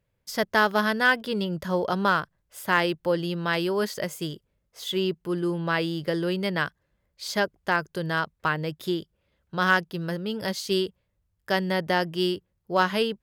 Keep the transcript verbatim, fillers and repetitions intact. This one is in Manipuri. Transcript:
ꯁꯇꯚꯥꯍꯅꯒꯤ ꯅꯤꯡꯊꯧ ꯑꯃ ꯁꯥꯏ ꯄꯣꯂꯤꯃꯥꯏꯑꯣꯁ ꯑꯁꯤ ꯁ꯭ꯔꯤ ꯄꯨꯂꯨꯃꯥꯌꯤꯒ ꯂꯣꯏꯅꯅ ꯁꯛ ꯇꯥꯛꯇꯨꯅ ꯄꯥꯅꯈꯤ, ꯃꯍꯥꯛꯀꯤ ꯃꯃꯤꯡ ꯑꯁꯤ ꯀꯟꯅꯗꯒꯤ ꯋꯥꯍꯩ